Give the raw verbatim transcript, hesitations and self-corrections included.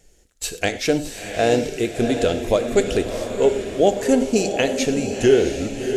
to action, and it can be done quite quickly. But what can he actually do